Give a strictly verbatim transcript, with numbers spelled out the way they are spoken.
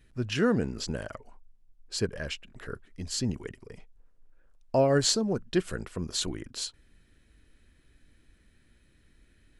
"The Germans now," said Ashton-Kirk insinuatingly, "are somewhat different from the Swedes."